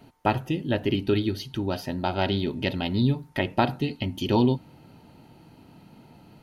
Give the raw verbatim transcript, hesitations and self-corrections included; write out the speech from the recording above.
Parte la teritorio situas en Bavario, Germanio kaj parte en Tirolo.